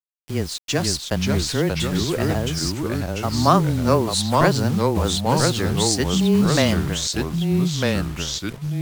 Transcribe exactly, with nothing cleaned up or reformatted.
He has just been referred to as, among those present was Mister Sidney Mander.